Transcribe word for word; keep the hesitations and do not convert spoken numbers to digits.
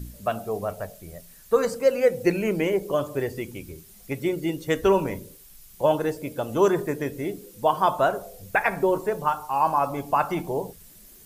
बन के उभर सकती है। तो इसके लिए दिल्ली में एक कॉन्स्पिरेसी की गई कि जिन जिन क्षेत्रों में कांग्रेस की कमजोर स्थिति थी वहां पर बैकडोर से आम आदमी पार्टी को